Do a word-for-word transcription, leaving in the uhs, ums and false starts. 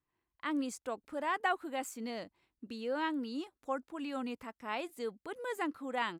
आंनि स्टकफोरा दावखोगासिनो! बेयो आंनि प'र्टफ'लिय'नि थाखाय जोबोद मोजां खौरां।